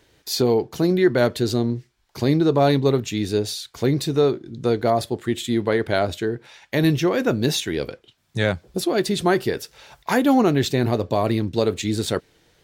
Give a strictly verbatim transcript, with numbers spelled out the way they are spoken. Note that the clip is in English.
So cling to your baptism, cling to the body and blood of Jesus, cling to the, the gospel preached to you by your pastor, and enjoy the mystery of it. Yeah. That's what I teach my kids. I don't understand how the body and blood of Jesus are